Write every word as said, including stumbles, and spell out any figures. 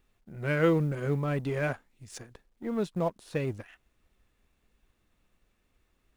"No, no, my dear," he said, "you must not say that.